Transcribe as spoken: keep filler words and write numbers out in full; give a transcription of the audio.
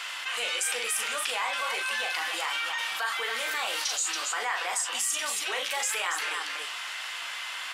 Se decidió que algo debía cambiar. Bajo el lema Hechos, no palabras, hicieron huelgas de hambre.